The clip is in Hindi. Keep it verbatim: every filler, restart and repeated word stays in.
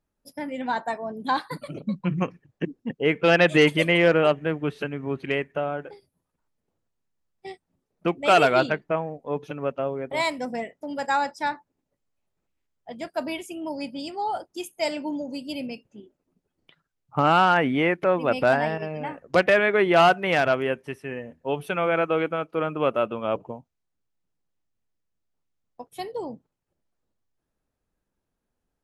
उसका निर्माता कौन था? एक तो मैंने देखी नहीं और अपने क्वेश्चन भी पूछ लिया इतना hard। तुक्का नहीं लगा थी। सकता हूँ, ऑप्शन बताओगे तो। रहने दो फिर, तुम बताओ। अच्छा, जो कबीर सिंह मूवी थी वो किस तेलुगु मूवी की रिमेक थी? हाँ ये तो रीमेक बनाई हुई थी बताएं, ना। बट यार मेरे को याद नहीं आ रहा अभी अच्छे से। ऑप्शन वगैरह दोगे तो मैं तुरंत बता दूंगा आपको। ऑप्शन दो।